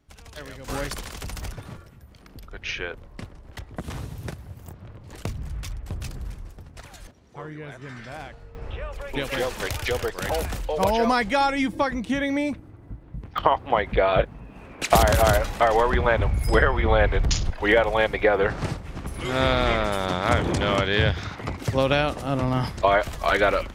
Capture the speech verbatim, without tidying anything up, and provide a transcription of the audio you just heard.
There we go, boys. Good shit. How are you guys getting back? Jailbreak, jailbreak, jailbreak. Oh, oh, oh my god, are you fucking kidding me? Oh my god. Alright, alright, alright, where are we landing? Where are we landing? We gotta land together. Uh, I have no idea. Load out? I don't know. Alright, I gotta.